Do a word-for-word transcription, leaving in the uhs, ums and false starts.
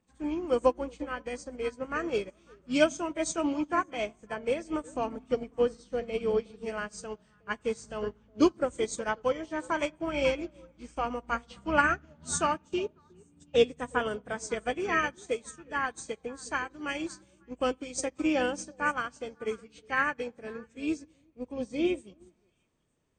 Sim, eu vou continuar dessa mesma maneira. E eu sou uma pessoa muito aberta, da mesma forma que eu me posicionei hoje em relação à questão do professor apoio, eu já falei com ele de forma particular, só que ele está falando para ser avaliado, ser estudado, ser pensado, mas enquanto isso a criança está lá sendo prejudicada, entrando em crise. Inclusive,